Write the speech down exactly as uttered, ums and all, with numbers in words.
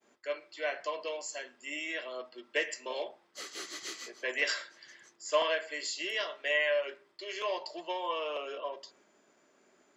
comme tu as tendance à le dire un peu bêtement, c'est-à-dire sans réfléchir, mais euh, toujours en trouvant, euh, en